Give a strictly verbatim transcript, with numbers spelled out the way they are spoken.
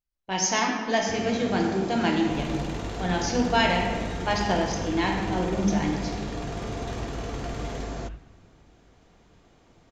Passà la seva joventut a Melilla, on el seu pare va estar destinat alguns anys.